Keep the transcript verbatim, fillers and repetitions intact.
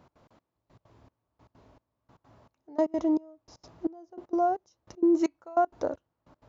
она вернется она заплачет индикатор